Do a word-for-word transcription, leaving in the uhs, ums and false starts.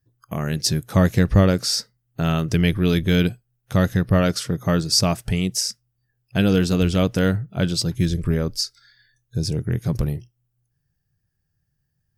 are into car care products. Um, they make really good car care products for cars with soft paints. I know there's others out there. I just like using Griots because they're a great company.